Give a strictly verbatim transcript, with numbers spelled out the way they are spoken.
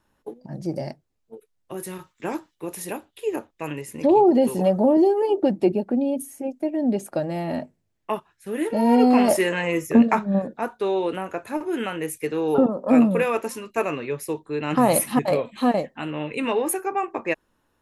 感じで。あ、じゃあ、ラッ、私、ラッキーだったんですね、きっと。そうですね。ゴールデンウィークって逆に空いてるんですかね。あ、それえもあるかもしえ、れないですよね。あ、うん、うん、あと、なんか多分なんですけど、あの、こうん。れは私のただの予測なんではい、はい、すけど、はい。あの、今、大阪万博